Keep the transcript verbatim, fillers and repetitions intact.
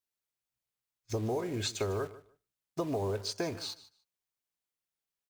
The more you stir, the more it stinks.